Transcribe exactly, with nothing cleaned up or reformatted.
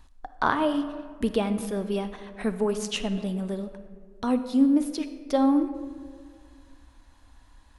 I, began Sylvia, her voice trembling a little. Are you Mister Doane?